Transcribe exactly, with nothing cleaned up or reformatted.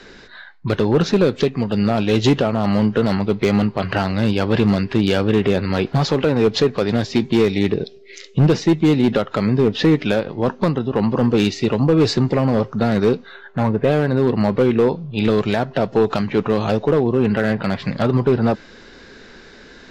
But ஒரு சில website மட்டும்தான் லெஜிட்டான அமௌண்ட் நமக்கு பேமெண்ட் பண்றாங்க எவரி மந்த் எவரி டே அந்த மாதிரி. நான் சொல்றேன் இந்த வெப்சைட் பாத்தீங்கன்னா சிபிஐ லீடு. இந்த சிபிஐ லீட் டாட் காம் இந்த வெப்சைட்ல ஒர்க் பண்றது ரொம்ப ரொம்ப ஈஸி, ரொம்பவே சிம்பிளான ஒர்க் தான் இது. நமக்கு தேவையானது ஒரு மொபைலோ இல்ல ஒரு லேப்டாப்போ கம்ப்யூட்டரோ, அது கூட ஒரு இன்டர்நெட் கனெக்ஷன், அது மட்டும் இருந்தா